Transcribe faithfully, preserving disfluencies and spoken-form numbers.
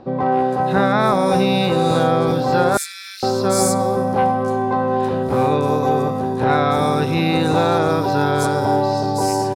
how he loves us so. Oh, how he loves us.